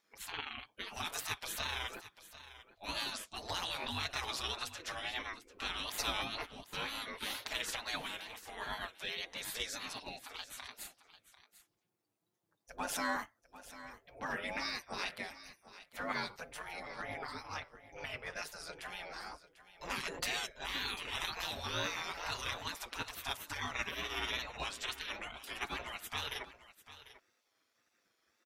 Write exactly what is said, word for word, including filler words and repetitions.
So, we love this episode. Was a little annoyed that it was all just a dream, but also, um, patiently waiting for the, the season as a whole to make sense. Was there, was there, were you not like it throughout the dream? Were you not like, maybe this is a dream now? No, I did, no, I don't know why. Like, once the stuff started, it was just under, kind of under its spine.